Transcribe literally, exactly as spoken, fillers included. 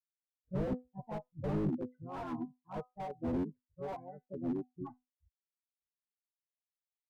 First, attack them the crown outside the prayer for the next match.